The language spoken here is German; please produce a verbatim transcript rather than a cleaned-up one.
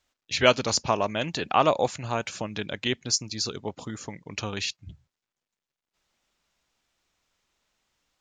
Ich werde das Parlament in aller Offenheit von den Ergebnissen dieser Überprüfung unterrichten.